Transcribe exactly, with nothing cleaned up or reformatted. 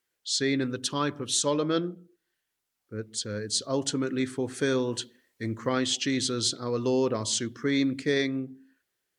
seen in the type of Solomon, but uh, it's ultimately fulfilled in Christ Jesus our Lord, our supreme King,